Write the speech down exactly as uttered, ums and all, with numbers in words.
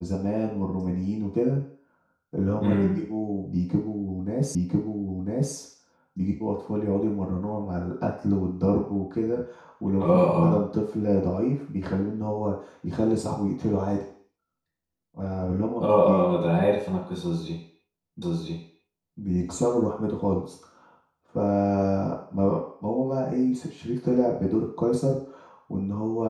زمان والرومانيين وكده، اللي هُم إمم. بيجيبوا بيجيبوا ناس بيجيبوا ناس بيجيبوا أطفال يقعدوا يمرنوهم على القتل والضرب وكده، ولو في آه، مثلًا آه. طفل ضعيف بيخلّوه إن هو يخلّي صاحبه يقتله عادي. آآ اللي هُم آه، بي آه، ده عارف أنا القصص دي، القصص دي. بيكسروا رحمته خالص. ف ما ما هو بقى إيه، يوسف الشريف طلع بدور القيصر، وإن هو